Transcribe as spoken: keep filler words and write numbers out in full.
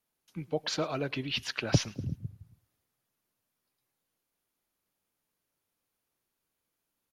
Boxer aller Gewichtsklassen.